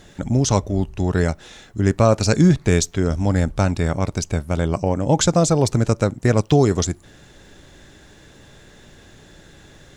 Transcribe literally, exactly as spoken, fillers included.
Musakulttuuri ja ylipäätänsä yhteistyö monien bändien ja artistien välillä on. Onko jotain sellaista, mitä te vielä toivoisit?